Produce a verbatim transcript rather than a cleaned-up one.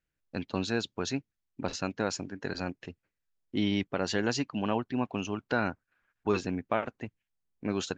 Entonces, pues sí, bastante, bastante interesante. Y para hacerle así como una última consulta, pues de mi parte, me gustaría